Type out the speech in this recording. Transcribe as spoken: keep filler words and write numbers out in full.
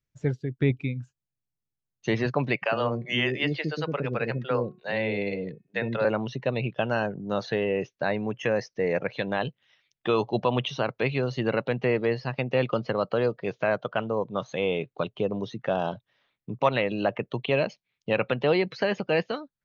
hacerse peques. Sí, sí es complicado. Complicado. Y es, y es chistoso porque, por ejemplo, eh, dentro de la música mexicana, no sé, está- hay mucho este regional que ocupa muchos arpegios y de repente ves a gente del conservatorio que está tocando, no sé, cualquier música, ponle la que tú quieras, y de repente, oye, pues ¿sabes tocar esto?